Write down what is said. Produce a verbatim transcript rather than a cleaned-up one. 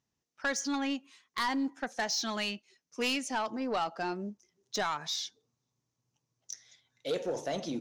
personally and professionally. Please help me welcome Josh. April, thank you.